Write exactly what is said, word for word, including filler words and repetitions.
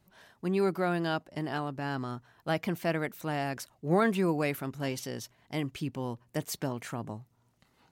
When you were growing up in Alabama, like Confederate flags warned you away from places and people that spelled trouble.